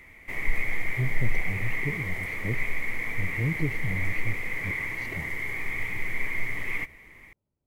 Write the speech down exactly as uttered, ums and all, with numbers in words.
Hier verteidigte er das Recht der keltischen Herrschaft mit Stahl.